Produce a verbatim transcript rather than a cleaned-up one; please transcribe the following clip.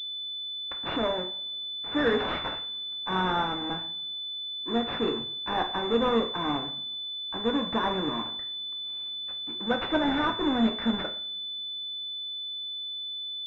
So first, um, let's see, a, a little uh, a little dialogue. What's going to happen when it comes